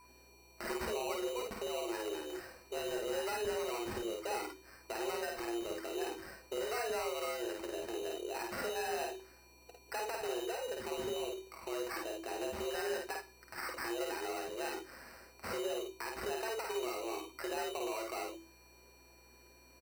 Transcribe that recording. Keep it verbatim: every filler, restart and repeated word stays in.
일반적으로 없으니까 양마다 다른 걸 거면 일반적으로는 이렇게 돼서 아침에 깜빡했는데 점심은 거의 다 됐다. 근데 중간에 딱 반으로 나눠가지고 지금 아침에 깜빡한 거하고 그 다음 거 먹을 거하고